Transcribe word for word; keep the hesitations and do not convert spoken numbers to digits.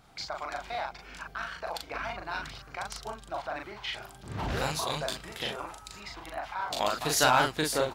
davon erfährt, achte auf die geheimen Nachrichten ganz unten auf deinem Bildschirm. Ganz unten? Auf deinem Bildschirm okay. siehst du den Erfahrungsbericht. Oh, Pisser, Pisser.